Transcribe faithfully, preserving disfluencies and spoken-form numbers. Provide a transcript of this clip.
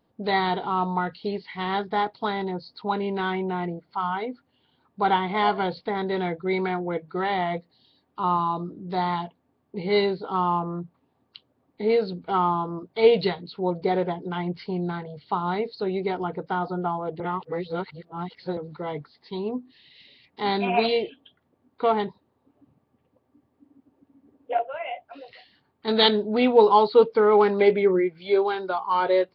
that um, Marquise has. That plan is twenty-nine ninety-five, but I have a stand-in agreement with Greg um, that his um, his um, agents will get it at nineteen ninety-five, so you get like a thousand dollar down of Greg's team. And we go ahead. Yeah, go ahead. And then we will also throw in maybe reviewing the audits